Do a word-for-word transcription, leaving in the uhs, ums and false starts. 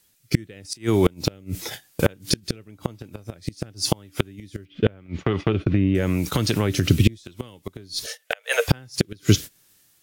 good S E O and um, uh, d- delivering content that's actually satisfying for the user, um, for, for for the um, content writer to produce as well. Because um, in the past it was. Pres-